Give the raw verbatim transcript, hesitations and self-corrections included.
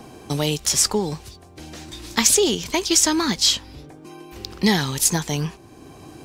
on the way to school. I see. Thank you so much. No, it's nothing.